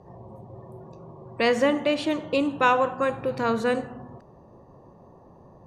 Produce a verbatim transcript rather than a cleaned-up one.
Presentation in PowerPoint two thousand